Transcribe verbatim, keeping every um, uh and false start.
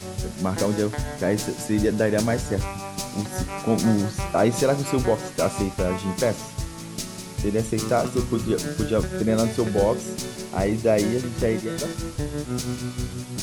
Marcar um dia. Aí seria, daria mais certo. O, o, aí será que o seu box aceita Gym Pass? Se ele aceitar, você podia, podia treinar no seu box. Aí daí a gente já iria.